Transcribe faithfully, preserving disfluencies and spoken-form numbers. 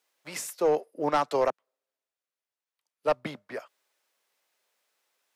visto una Torah, la Bibbia.